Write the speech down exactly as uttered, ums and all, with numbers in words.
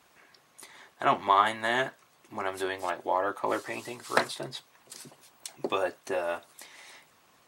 I don't mind that when I'm doing like watercolor painting, for instance, but uh,